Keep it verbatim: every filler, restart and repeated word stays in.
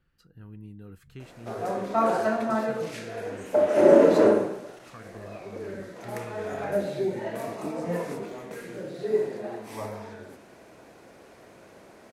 And we need notification email.